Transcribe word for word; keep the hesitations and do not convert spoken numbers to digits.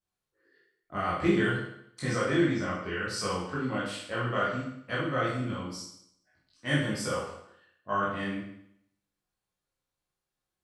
uh, Peter, his identity's out there, so pretty much everybody he everybody he knows and himself are in